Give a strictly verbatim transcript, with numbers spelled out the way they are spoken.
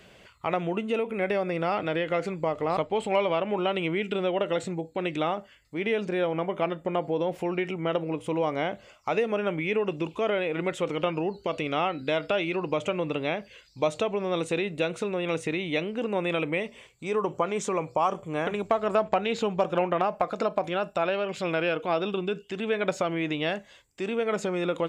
ஆனால் முடிஞ்ச அளவுக்கு நிறைய வந்தீங்கன்னா நிறைய கலெக்ஷன் பார்க்கலாம். சப்போஸ் உங்களால் வர முடியல, நீங்கள் வீட்டில் இருந்தால் கூட கலெக்ஷன் புக் பண்ணிக்கலாம். வீடியோவில் தெரிய நம்பர் கான்டாக்ட் பண்ணால் போதும், ஃபுல் டீட்டெயில் மேடம் உங்களுக்கு சொல்லுவாங்க. அதே மாதிரி நம்ம ஈரோடு துர்கா ரெடிமேட்ஸ் கரெக்டான ரூட் பார்த்தீங்கன்னா டேரெக்டாக ஈரோடு பஸ் ஸ்டாண்ட் வந்துருங்க. பஸ் ஸ்டாப்பில் இருந்தாலும் சரி, ஜங்ஷன் வந்தீங்கனாலும் சரி, எங்கேருந்து வந்தீங்கனாலுமே ஈரோடு பன்னீர்செல்வம் பார்க்குங்க. நீங்கள் பார்க்குறதா பன்னீர்செல்வம் பார்க் ரவுண்டானா பக்கத்தில் பார்த்தீங்கன்னா தலைவர்கள் நிறையா இருக்கும். அதிலிருந்து திருவேங்கடசாமி வீதிங்க. திருவேங்கடசாமி வீதியில்